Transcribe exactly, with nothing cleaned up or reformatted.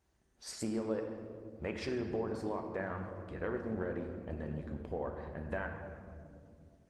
seal it, make sure your board is locked down, get everything ready, and then you can pour. And that